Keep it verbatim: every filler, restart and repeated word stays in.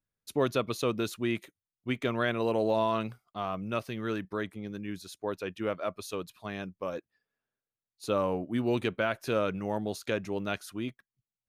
sports episode this week. Weekend ran a little long. Um, nothing really breaking in the news of sports. I do have episodes planned, but so we will get back to a normal schedule next week.